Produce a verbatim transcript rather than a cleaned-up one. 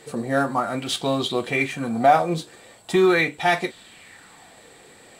from here at my undisclosed location in the mountains to a packet